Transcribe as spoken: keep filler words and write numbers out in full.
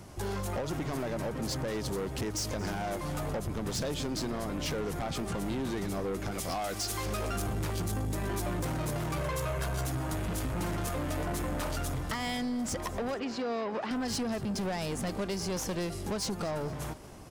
Also become like an open space where kids can have open conversations, you know, and share their passion for music and other kind of arts. And what is your, how much are you hoping to raise? Like, what is your sort of, what's your goal?